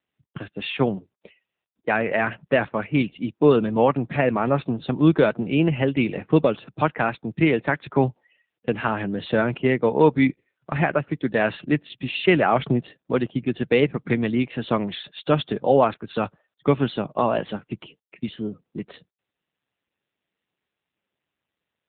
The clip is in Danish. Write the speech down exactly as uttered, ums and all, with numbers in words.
præstation. Jeg er derfor helt i båd med Morten Palm Andersen, som udgør den ene halvdel af fodboldpodcasten P L Taktiko. Den har han med Søren Kjærgaard Åby, og her der fik du deres lidt specielle afsnit, hvor de kiggede tilbage på Premier League-sæsonens største overraskelser, skuffelser og altså fik quizzet lidt.